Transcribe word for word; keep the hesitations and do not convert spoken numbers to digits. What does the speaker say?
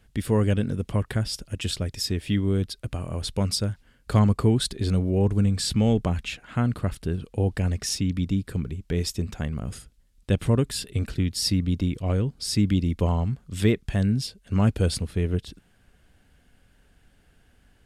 Before I get into the podcast, I'd just like to say a few words about our sponsor. Karma Coast is an award-winning small batch, handcrafted organic C B D company based in Tynemouth. Their products include C B D oil, C B D balm, vape pens, and my personal favourite,